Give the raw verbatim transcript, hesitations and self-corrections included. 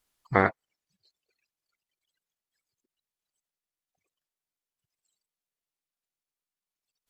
Kak,